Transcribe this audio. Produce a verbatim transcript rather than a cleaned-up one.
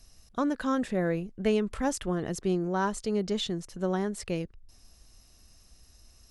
On the contrary, they impressed one as being lasting additions to the landscape.